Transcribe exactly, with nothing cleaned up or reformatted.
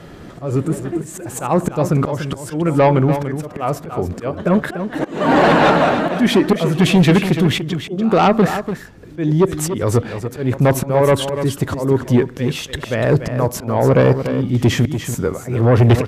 Also das, das ist selten, dass ein Gast so einen langen Auftrittsapplaus bekommt. Ja. Danke, danke. Du, du, also du scheinst ja wirklich, du scheinst unglaublich beliebt sein. Also, also wenn ich die Nationalratsstatistik anschaue, die bestgewählten Nationalräte in der Schweiz, wahrscheinlich